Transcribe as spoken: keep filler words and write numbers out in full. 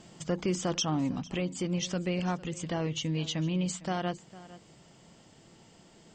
sastati sa članovima predsjedništva B iH, predsjedavajućim vijeća ministara,